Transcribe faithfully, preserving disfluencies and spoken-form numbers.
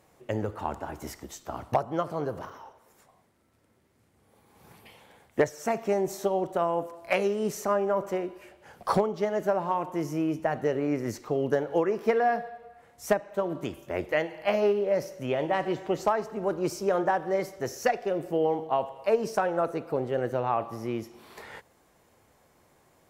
endocarditis could start, but not on the valve. The second sort of acyanotic congenital heart disease that there is is called an auricular septal defect, an A S D, and that is precisely what you see on that list, the second form of acyanotic congenital heart disease.